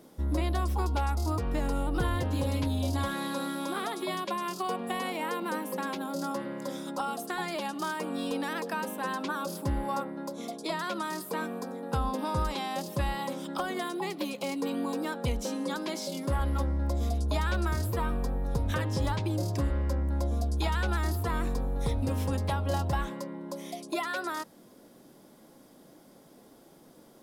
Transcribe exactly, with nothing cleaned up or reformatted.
Me don't for back up, my dear Nina. My dear back up, ya my son, no. Oh, say ya my Nina, cause I'm a fool. Ya my son, oh, yeah, fair. Oh, ya me the any moon, ya bitchin, ya me shirano. Ya my son, Haji, ya been to. Ya my son, no foot, blah, blah. Ya my